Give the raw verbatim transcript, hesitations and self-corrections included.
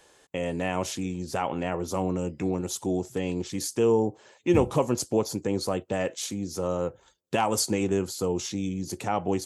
And now she's out in Arizona doing her school thing. She's still, you know, covering sports and things like that. She's a Dallas native, so she's a Cowboys